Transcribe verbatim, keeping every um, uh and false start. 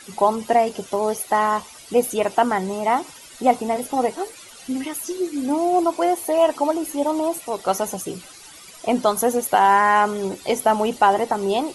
tu contra y que todo está de cierta manera y al final es como de, ¡ah! No era así, no, no puede ser, ¿cómo le hicieron esto? Cosas así. Entonces está, está muy padre también